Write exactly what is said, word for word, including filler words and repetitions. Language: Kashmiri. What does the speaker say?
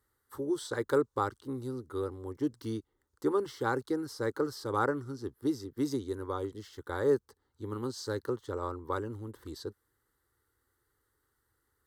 فوٗس سائیکل پارکنگ ہنٛز غٲر موجودگی تِمَن شہرٕ کٮ۪ن سائیکل سوارَن ہٕنٛز وِزِ وِزِ یِنہٕ واجنہِ شکایات، یِمَن منٛز سائیکل چلاوَن والٮ۪ن ہُنٛد فیصد۔